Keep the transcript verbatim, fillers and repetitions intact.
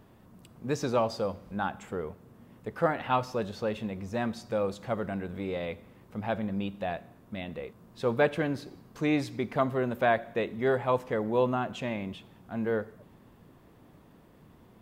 This is also not true. The current House legislation exempts those covered under the V A from having to meet that mandate. So veterans, please be comforted in the fact that your health care will not change under